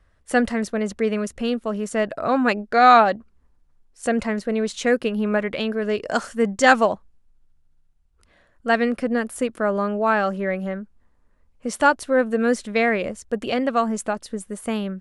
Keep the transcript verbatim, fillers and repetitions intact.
Sometimes when his breathing was painful, he said, "Oh my God." Sometimes when he was choking, he muttered angrily, "Ugh, the devil." Levin could not sleep for a long while, hearing him. His thoughts were of the most various, but the end of all his thoughts was the same.